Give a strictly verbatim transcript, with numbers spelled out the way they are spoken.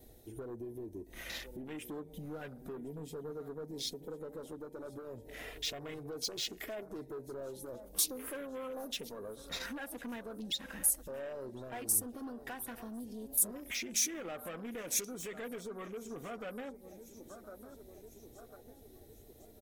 care de vede. Primește opt ioani pe lună și odată că poate să treacă acasă odată la doi ani. Și am mai învățat și carte pentru asta. Ce la ce folos? Lasă că mai vorbim și acasă. Ai, aici suntem în casa familiei. Și ce? La familia ți-a dus ce cade să vorbesc cu fata mea?